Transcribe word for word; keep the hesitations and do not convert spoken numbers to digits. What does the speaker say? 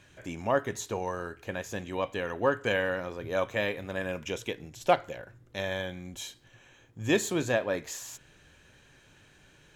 the Market store, can I send you up there to work there? And I was like, yeah, okay. And then I ended up just getting stuck there. And this was at like